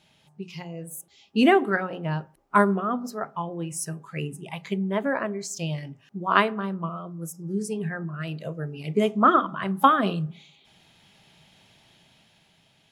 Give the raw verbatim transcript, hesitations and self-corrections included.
Because, you know, growing up, our moms were always so crazy. I could never understand why my mom was losing her mind over me. I'd be like, Mom, I'm fine.